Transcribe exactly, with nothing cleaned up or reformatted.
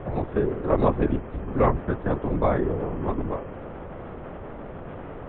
On fait, on a fait des petites planches, on tombe, on va